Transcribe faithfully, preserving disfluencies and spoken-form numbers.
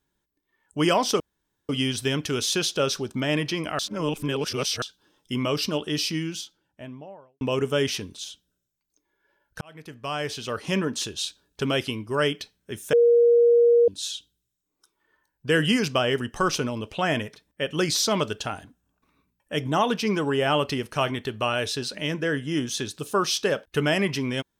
We also use them to assist us with managing our emotional issues and moral motivations. Cognitive biases are hindrances to making great, effective decisions. They're used by every person on the planet at least some of the time. Acknowledging the reality of cognitive biases and their use is the first step to managing them